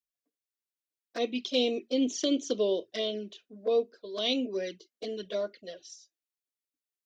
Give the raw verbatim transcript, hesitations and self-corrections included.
I became insensible and woke languid in the darkness.